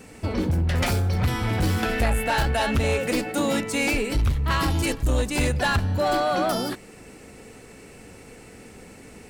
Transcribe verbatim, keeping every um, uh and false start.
Festa da negritude, atitude da cor.